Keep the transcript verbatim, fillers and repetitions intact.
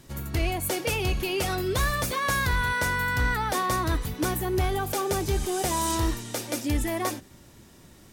Percebi que amava, mas a melhor forma de curar é dizer a